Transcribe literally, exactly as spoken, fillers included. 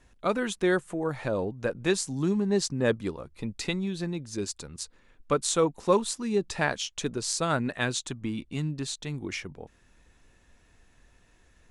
Others therefore held that this luminous nebula continues in existence, but so closely attached to the Sun as to be indistinguishable.